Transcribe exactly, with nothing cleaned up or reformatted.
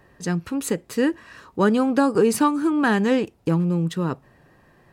화장품 세트, 원용덕 의성 흑마늘 영농조합,